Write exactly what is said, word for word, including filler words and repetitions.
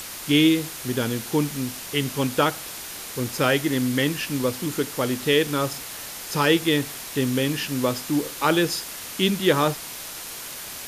Geh mit deinen Kunden in Kontakt und zeige dem Menschen, was du für Qualitäten hast. Zeige dem Menschen, was du alles in dir hast.